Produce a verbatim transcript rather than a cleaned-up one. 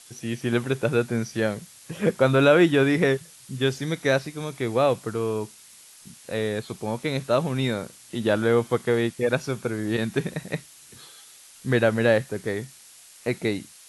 Sí, sí le prestaste atención. Cuando la vi, yo dije, yo sí me quedé así como que, wow, pero eh, supongo que en Estados Unidos. Y ya luego fue que vi que era superviviente. Mira, mira esto, ok. Ok.